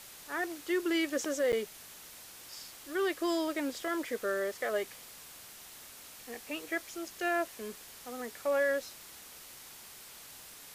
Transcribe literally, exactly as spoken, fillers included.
I do believe this is a really cool looking Stormtrooper. It's got like kind of paint drips and stuff and all different colors.